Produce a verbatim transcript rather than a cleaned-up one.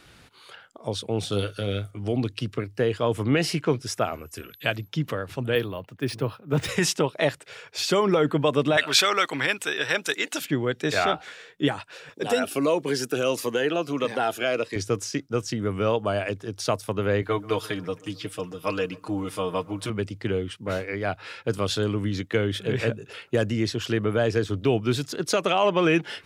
Als onze uh, wonderkeeper tegenover Messi komt te staan natuurlijk. Ja, die keeper van Nederland. Dat is toch, dat is toch echt zo'n leuke man. Dat lijkt ja. me zo leuk om hem te, hem te interviewen. Het is ja. Zo, ja. Nou, denk... ja, voorlopig is het de held van Nederland. Hoe dat ja. na vrijdag is, dat, zie, dat zien we wel. Maar ja, het, het zat van de week ook nog in dat liedje van, van Lenny Koer. Van wat moeten we met die kneus. Maar uh, ja, het was uh, Louise Keus. En, ja. en ja, die is zo slim en wij zijn zo dom. Dus het, het zat er allemaal in.